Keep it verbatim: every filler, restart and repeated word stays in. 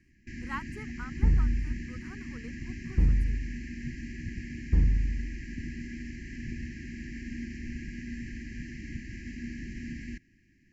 রাজ্যের আমলাতন্ত্রের প্রধান হলেন মুখ্য সচিব।